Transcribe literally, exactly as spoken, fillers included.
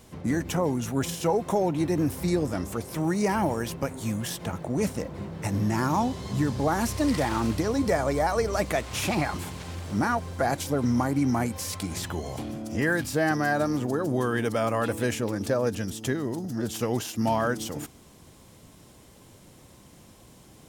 Your toes were so cold you didn't feel them for three hours, but you stuck with it. And now, you're blasting down Dilly-Dally Alley like a champ. Mount Bachelor Mighty Might Ski School. Here at Sam Adams, we're worried about artificial intelligence too. It's so smart, so